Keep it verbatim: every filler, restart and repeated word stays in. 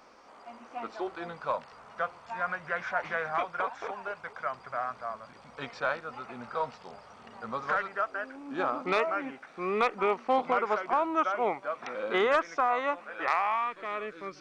Dat stond in een krant. Dat, ja, maar jij, jij haalde dat zonder de krant erbij aan te halen. Ik zei dat het in een krant stond. En wat was zei je dat net? Ja. Nee, nee, de volgorde was andersom. Eerst zei je, ja, Karin van